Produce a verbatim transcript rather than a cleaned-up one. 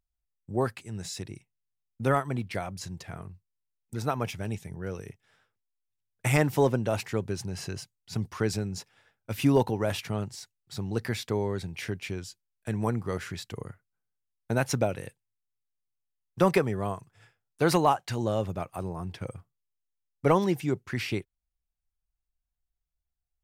work in the city. There aren't many jobs in town. There's not much of anything, really. A handful of industrial businesses, some prisons, a few local restaurants, some liquor stores and churches, and one grocery store. And that's about it. Don't get me wrong. There's a lot to love about Adelanto, but only if you appreciate